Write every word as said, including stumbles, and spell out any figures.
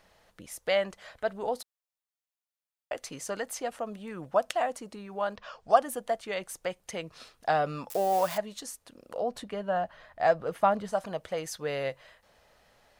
be spent, but we also clarity. So let's hear from you. What clarity do you want? What is it that you're expecting? Um, or have you just altogether uh, found yourself in a place where